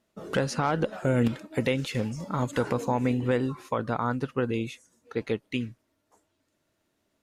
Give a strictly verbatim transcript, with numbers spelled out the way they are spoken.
Prasad earned attention after performing well for the Andhra Pradesh cricket team.